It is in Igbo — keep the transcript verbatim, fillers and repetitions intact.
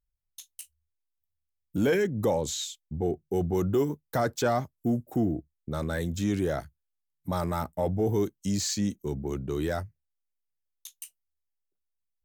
Lagos bụ obodo kacha ukwuu na Naịjirịa mana ọ bụghị isi obodo ya.